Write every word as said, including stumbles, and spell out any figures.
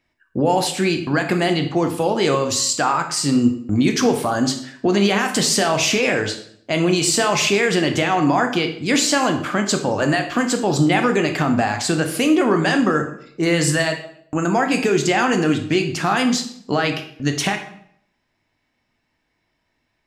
Wall Street recommended portfolio of stocks and mutual funds, well, then you have to sell shares. And when you sell shares in a down market, you're selling principal, and that principal's never going to come back. So the thing to remember is that when the market goes down in those big times, like the tech